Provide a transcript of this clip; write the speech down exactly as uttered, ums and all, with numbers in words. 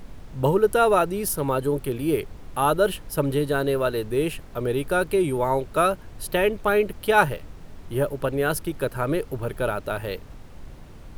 बहुलतावादी समाजों के लिए, आदर्श समझे जाने वाले देश, अमेरिका के युवाओं का, स्टैंडपॉइंट क्या है, यह उपन्यास की कथा में उभर कर आता है.